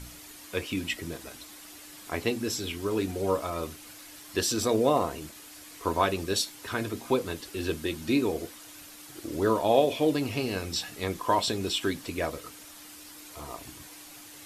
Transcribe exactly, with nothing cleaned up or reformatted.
a huge commitment. I think this is really more of, this is a line. Providing this kind of equipment is a big deal. We're all holding hands and crossing the street together. Um,